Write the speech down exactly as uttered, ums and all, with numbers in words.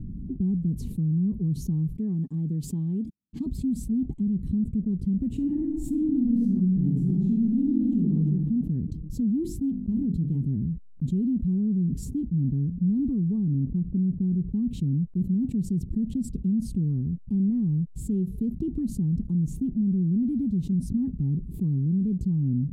A bed that's firmer or softer on either side helps you sleep at a comfortable temperature. Sleep Number smart beds let you individualize your comfort, so you sleep better together. J D Power ranks Sleep Number number one in customer satisfaction with mattresses purchased in-store. And now, save fifty percent on the Sleep Number limited edition smart bed for a limited time.